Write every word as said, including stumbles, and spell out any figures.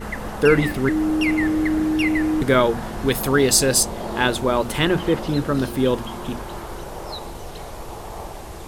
thirty-three to go with three assists as well. ten of fifteen from the field. He